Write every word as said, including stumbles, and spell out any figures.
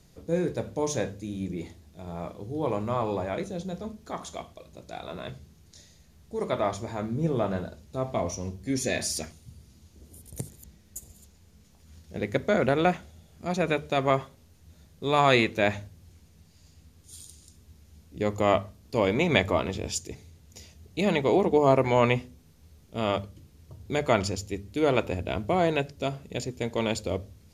pöytäposetiivi äh, huollon alla, ja itse asiassa näitä on kaksi kappaletta täällä näin. Kurkataan vähän, millainen tapaus on kyseessä. Eli pöydälle asetettava laite, joka toimii mekaanisesti. Ihan niin kuin urkuharmoni, äh, mekaanisesti työllä tehdään painetta ja sitten koneistoa